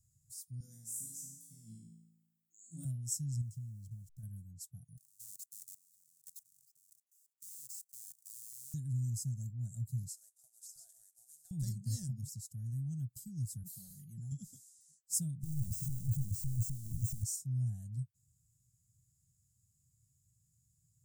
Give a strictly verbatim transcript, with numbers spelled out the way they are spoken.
Spoiling Citizen Kane. Well, Citizen Kane is much better than Spotlight. It really said, like, what? Okay, so they published the story. Well, we know they, they win. published the story. They won a Pulitzer for it, you know? So, yes, but, okay, so it's a, it's a sled.